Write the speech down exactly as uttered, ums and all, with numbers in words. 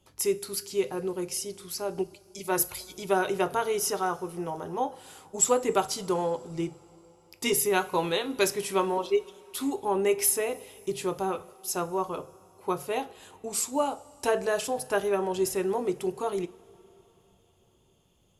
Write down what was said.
tu sais, tout ce qui est anorexie, tout ça, donc il va se pri- il va, il va pas réussir à revivre normalement, ou soit tu es parti dans les T C A quand même, parce que tu vas manger tout en excès et tu vas pas savoir euh, quoi faire, ou soit tu as de la chance, tu arrives à manger sainement, mais ton corps, il est